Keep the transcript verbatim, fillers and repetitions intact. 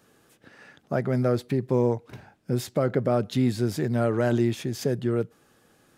Like when those people spoke about Jesus in a rally, she said, "You're a